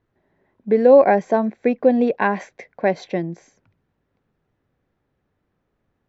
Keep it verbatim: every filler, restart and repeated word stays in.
Below are some frequently asked questions.